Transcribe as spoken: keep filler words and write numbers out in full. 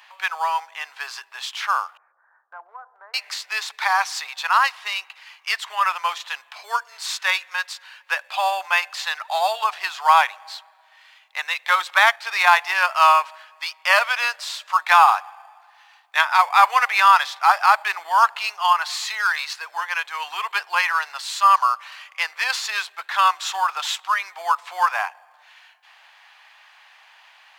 in Rome and visit this church. Now, what makes this passage, and I think it's one of the most important statements that Paul makes in all of his writings, and it goes back to the idea of the evidence for God. Now, I, I want to be honest. I, I've been working on a series that we're going to do a little bit later in the summer, and this has become sort of the springboard for that.